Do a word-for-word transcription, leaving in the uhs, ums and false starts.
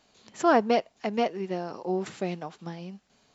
so I met I met with a old friend of mine